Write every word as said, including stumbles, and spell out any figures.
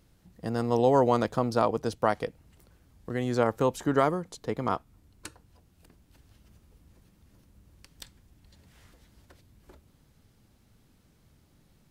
and then the lower one that comes out with this bracket. We're going to use our Phillips screwdriver to take them out.